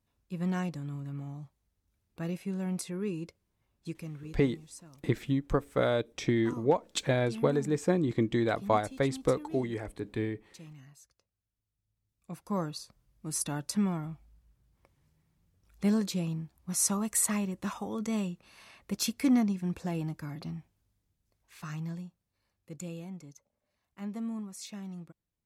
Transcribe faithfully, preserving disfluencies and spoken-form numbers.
Even I don't know them all. But if you learn to read, you can read Pete, them yourself. If you prefer to oh, watch as well as listen, you can do that can via Facebook. All you have to do... Jane asked. Of course. We'll start tomorrow. Little Jane was so excited the whole day that she could not even play in the garden. Finally, the day ended, and the moon was shining bright.